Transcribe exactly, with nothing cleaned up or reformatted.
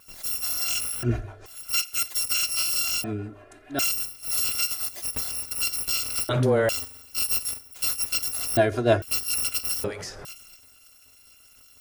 Where no for the weeks.